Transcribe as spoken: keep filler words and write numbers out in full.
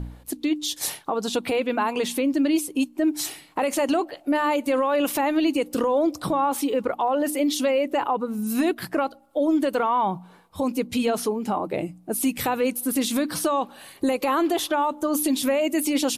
Deutsch, aber das ist okay, beim Englisch finden wir es, Item. Er hat gesagt, schau, wir haben die Royal Family, die thront quasi über alles in Schweden, aber wirklich gerade unten dran kommt die Pia Sundhage. Das ist kein Witz, das ist wirklich so Legendenstatus in Schweden. Sie ist als